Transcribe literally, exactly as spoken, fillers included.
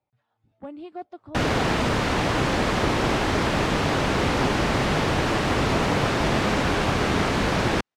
When he got the call...